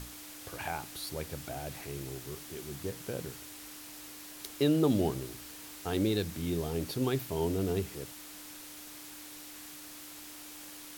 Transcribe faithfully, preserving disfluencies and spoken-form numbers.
Perhaps, like a bad hangover, it would get better. In the morning, I made a beeline to my phone and I hit